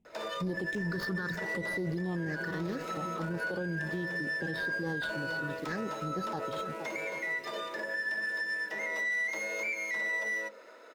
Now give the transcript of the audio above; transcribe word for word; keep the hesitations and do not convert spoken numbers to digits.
Для таких государств, как Соединенное Королевство, односторонних действий по расщепляющемуся материалу недостаточно.